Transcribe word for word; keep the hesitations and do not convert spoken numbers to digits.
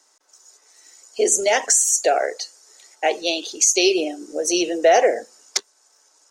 His next start at Yankee Stadium was even better.